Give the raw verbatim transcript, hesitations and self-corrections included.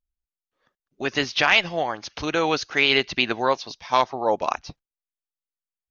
With his giant horns, Pluto was created to be the world's most powerful robot.